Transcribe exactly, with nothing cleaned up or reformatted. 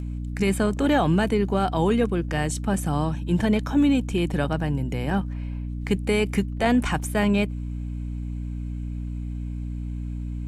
그래서 또래 엄마들과 어울려 볼까 싶어서 인터넷 커뮤니티에 들어가 봤는데요. 그때 극단 밥상에